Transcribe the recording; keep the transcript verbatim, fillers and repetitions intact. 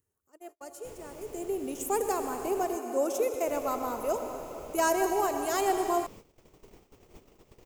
અને પછી જ્યારે તેની નિષ્ફળતા માટે મને દોષી ઠેરવવામાં આવ્યો ત્યારે હું અન્યાય અનુભવ